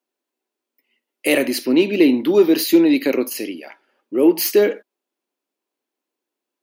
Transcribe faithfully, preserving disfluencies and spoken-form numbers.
Era disponibile in due versioni di carrozzeria: Roadster